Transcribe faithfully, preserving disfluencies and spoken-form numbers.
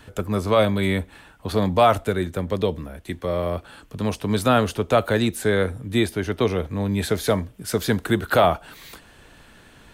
так называемые в основном бартер или там подобное. Типа, потому что мы знаем, что та коалиция действующая тоже ну, не совсем, совсем крепка.